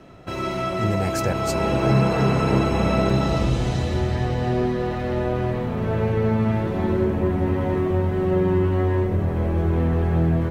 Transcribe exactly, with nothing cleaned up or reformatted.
in the next episode.